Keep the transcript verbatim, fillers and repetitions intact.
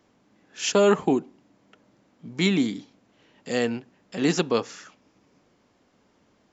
Sherwood Billy and Elizebeth